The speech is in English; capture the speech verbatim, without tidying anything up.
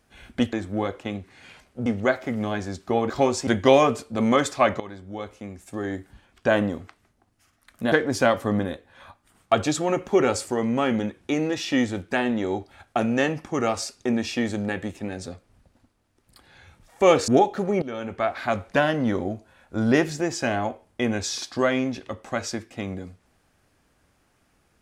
because he's working, he recognizes God because the God, the Most High God, is working through Daniel. Now, check this out for a minute. I just want to put us for a moment in the shoes of Daniel and then put us in the shoes of Nebuchadnezzar. First, what can we learn about how Daniel lives this out in a strange, oppressive kingdom?